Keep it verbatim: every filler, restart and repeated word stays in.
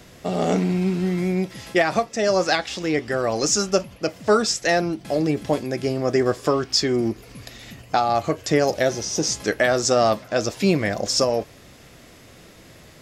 Um, yeah, Hooktail is actually a girl. This is the, the first and only point in the game where they refer to uh, Hooktail as a sister, as a, as a female, so...